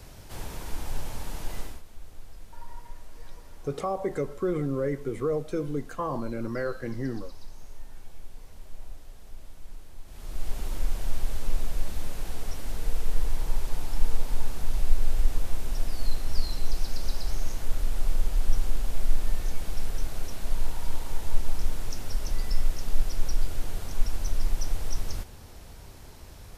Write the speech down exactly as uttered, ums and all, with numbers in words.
The topic of prison rape is relatively common in American humor.